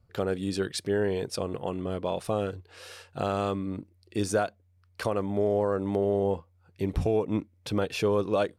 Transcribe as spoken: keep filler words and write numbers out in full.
kind of user experience on, on mobile phone. Um, is that kind of more and more important to make sure, like